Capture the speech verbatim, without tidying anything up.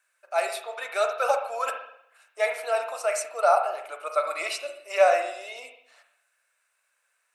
Aí eles ficam brigando pela cura. E aí no final ele consegue se curar, né? Que ele é o protagonista. E aí